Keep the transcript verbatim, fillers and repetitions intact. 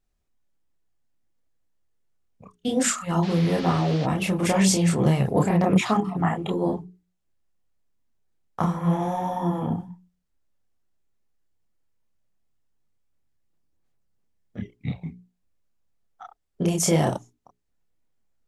金属摇滚乐吧，我完全不知道是金属类，我感觉他们唱的还蛮多。哦，理解了。